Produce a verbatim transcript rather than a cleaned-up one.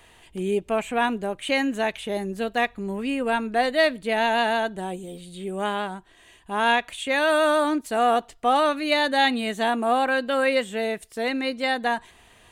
I poszłam do księdza, księdzu tak mówiłam, będę w dziada jeździła. A ksiądz odpowiada, nie zamorduj żywcem dziada.